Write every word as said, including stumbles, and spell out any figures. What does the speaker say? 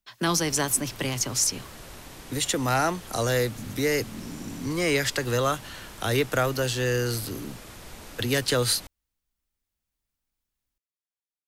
Naozaj vzácnych priateľstiev. Vieš čo, mám, ale je, nie je až tak veľa a je pravda, že priateľstv